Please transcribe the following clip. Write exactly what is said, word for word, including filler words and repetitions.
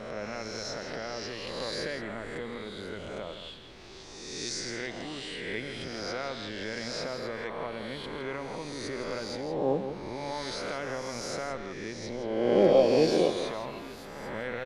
análise dessa casa que prossegue na Câmara dos Deputados. Esses recursos, bem utilizados e gerenciados adequadamente, poderão conduzir o Brasil rumo a um estágio avançado de desenvolvimento social.